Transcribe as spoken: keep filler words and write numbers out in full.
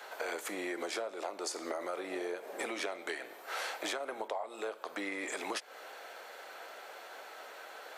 في مجال الهندسة المعمارية له جانبين، جانب متعلق بالمش